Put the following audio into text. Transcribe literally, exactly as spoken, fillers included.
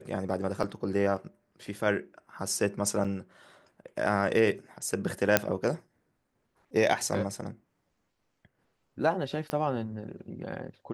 يعني بعد ما دخلت كلية في فرق حسيت مثلا؟ آه ايه حسيت باختلاف او كده؟ ايه احسن مثلا؟ لا انا شايف طبعا ان ال- يعني